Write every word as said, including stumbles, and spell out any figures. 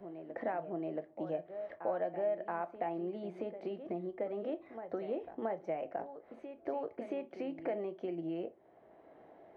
खराब होने लगती है और अगर आप टाइमली इसे ट्रीट नहीं करेंगे तो ये मर जाएगा। तो इसे ट्रीट करने के लिए